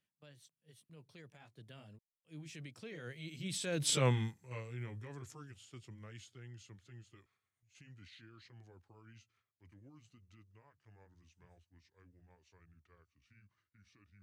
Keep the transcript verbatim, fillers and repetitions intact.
but it's, it's no clear path to done. We should be clear. He, he said some, uh, you know, Governor Ferguson said some nice things, some things that seemed to share some of our priorities, but the words that did not come out of his mouth was, I will not sign new taxes. He, he said he